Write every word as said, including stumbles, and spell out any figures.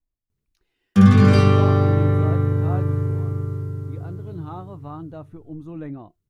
Die Seiten kahl gefroren. Die anderen Haare waren dafür umso länger.